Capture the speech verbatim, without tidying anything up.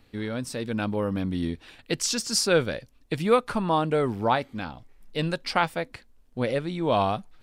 We won't save your number or remember you. It's just a survey. If you're a commando right now, in the traffic, wherever you are,